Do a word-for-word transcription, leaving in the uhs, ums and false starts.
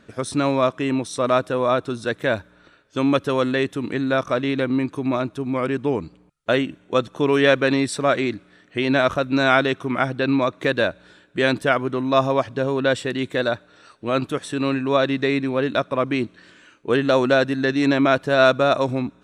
حسنا وأقيموا الصلاة وآتوا الزكاة ثم توليتم إلا قليلا منكم وأنتم معرضون. أي واذكروا يا بني إسرائيل حين أخذنا عليكم عهدا مؤكدا بأن تعبدوا الله وحده لا شريك له وأن تحسنوا للوالدين وللأقربين وللأولاد الذين مات آباؤهم